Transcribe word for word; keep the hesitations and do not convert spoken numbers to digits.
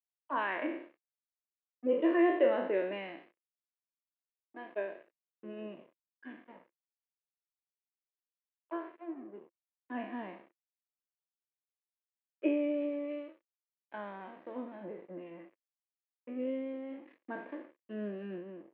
はい。めっちゃ流行ってますよね。なんか、うん。はいはい。あ、そうなんです。はいはい。ええ。ああ、そうなんですね。ええ、またうんうんうん。